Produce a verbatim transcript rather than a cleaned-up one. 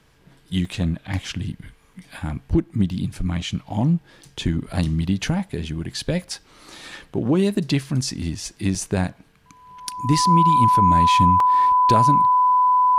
you can actually um, put MIDI information on to a MIDI track, as you would expect. But where the difference is, is that this MIDI information doesn't